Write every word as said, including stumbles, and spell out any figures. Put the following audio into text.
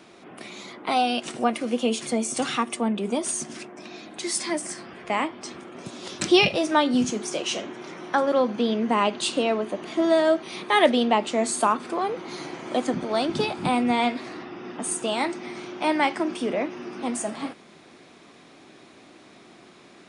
I went to a vacation, so I still have to undo this. Just has that. Here is my YouTube station. A little beanbag chair with a pillow. Not a beanbag chair, a soft one. With a blanket and then a stand. And my computer and some headphones.